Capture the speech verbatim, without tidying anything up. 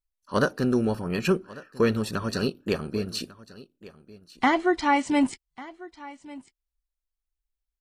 好的，跟读模仿原声。会员同学拿好讲义，两遍起。Advertisements, advertisements.